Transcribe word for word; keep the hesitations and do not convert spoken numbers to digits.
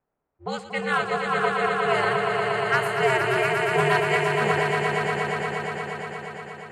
Busquen algo que puedan hacer.